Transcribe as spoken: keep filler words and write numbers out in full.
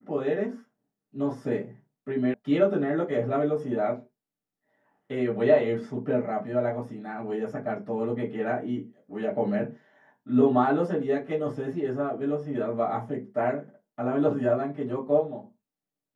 Poderes, no sé. Primero, quiero tener lo que es la velocidad. Eh, voy a ir súper rápido a la cocina, voy a sacar todo lo que quiera y voy a comer. Lo malo sería que no sé si esa velocidad va a afectar a la velocidad en que yo como.